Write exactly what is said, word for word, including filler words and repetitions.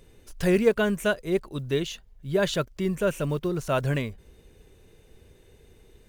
स्थैर्यकांचा एक उद्देश या शक्तींचा समतोल साधणे.